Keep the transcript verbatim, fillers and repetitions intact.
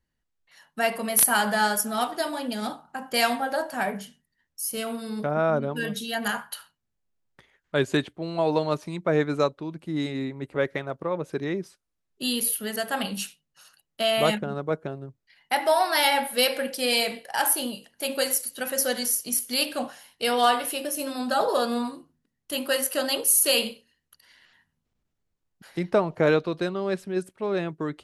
Vai começar das nove da manhã até uma da tarde. Ser um, um Caramba. dia nato. Vai ser tipo um aulão assim pra revisar tudo que meio que vai cair na prova, seria isso? Isso, exatamente. É, Bacana, bacana. é bom, né, ver, porque, assim, tem coisas que os professores explicam, eu olho e fico assim no mundo da lua. Não, tem coisas que eu nem sei. Então, cara, eu tô tendo esse mesmo problema,